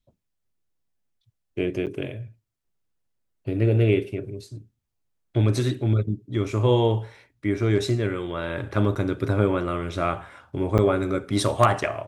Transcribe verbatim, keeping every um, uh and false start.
对对对对，那个那个也挺有意思。我们就是我们有时候，比如说有新的人玩，他们可能不太会玩狼人杀，我们会玩那个比手画脚，